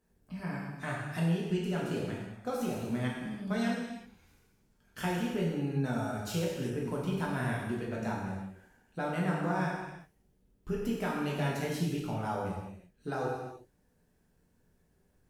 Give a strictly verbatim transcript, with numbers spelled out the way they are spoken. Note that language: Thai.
อ่ะอันนี้พฤติกรรมเสี่ยงไหมก็เสี่ยงถูกไหมฮะเพราะฉะนั้นใครที่เป็นเชฟหรือเป็นคนที่ทำอาหารอยู่เป็นประจำเนี่ยเราแนะนำว่าพฤติกรรมในการใช้ชีวิตของเราเนี่ยเรา